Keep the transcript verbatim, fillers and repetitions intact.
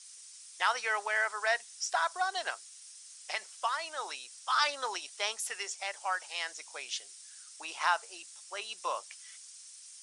Now that you're aware of a red, stop running them. And finally, finally, thanks to this head, heart, hands equation, we have a playbook